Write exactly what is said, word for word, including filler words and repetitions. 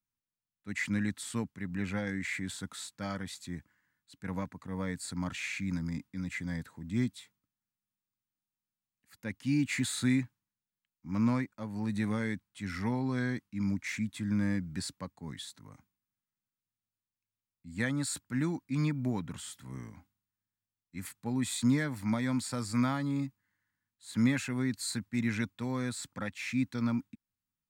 Точно лицо, приближающееся к старости, сперва покрывается морщинами и начинает худеть. В такие часы мной овладевает тяжелое и мучительное беспокойство. Я не сплю и не бодрствую, и в полусне в моем сознании смешивается пережитое с прочитанным